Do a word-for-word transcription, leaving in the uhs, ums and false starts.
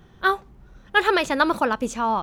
เอ้าแล้วทำไมฉันต้องเป็นคนรับผิดชอบ